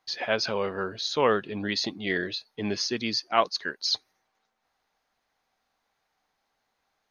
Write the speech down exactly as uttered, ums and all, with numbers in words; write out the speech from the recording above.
has however soared in recent years in the city's outskirts.